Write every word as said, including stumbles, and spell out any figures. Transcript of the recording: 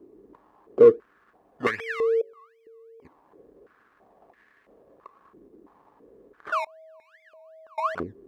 ก็ยัง